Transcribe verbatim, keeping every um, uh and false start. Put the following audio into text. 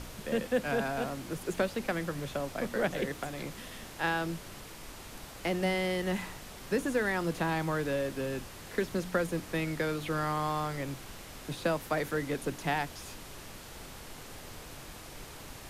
bit, um, especially coming from Michelle Pfeiffer. Right. It's very funny. Um, and then this is around the time where the, the Christmas present thing goes wrong and Michelle Pfeiffer gets attacked